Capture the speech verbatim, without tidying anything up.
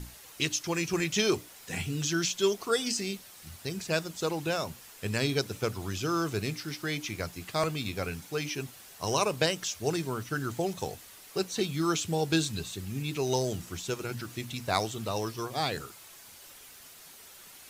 It's twenty twenty-two. Things are still crazy. Things haven't settled down. And now you got the Federal Reserve and interest rates. You got the economy. You got inflation. A lot of banks won't even return your phone call. Let's say you're a small business and you need a loan for seven hundred fifty thousand dollars or higher.